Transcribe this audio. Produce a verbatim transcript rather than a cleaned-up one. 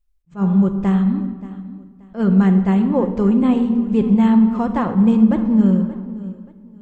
Vòng một tám. Ở màn tái ngộ tối nay, Việt Nam khó tạo nên bất ngờ.